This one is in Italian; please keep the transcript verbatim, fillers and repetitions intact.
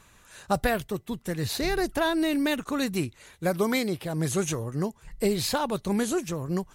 Aperto tutte le sere tranne il mercoledì, la domenica a mezzogiorno e il sabato a mezzogiorno